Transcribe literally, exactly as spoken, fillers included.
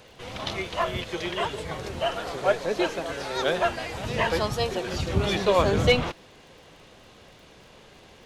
Il te réunit. Ouais, c'est ça. Ouais. cent cinq, ça fait super. cent cinq.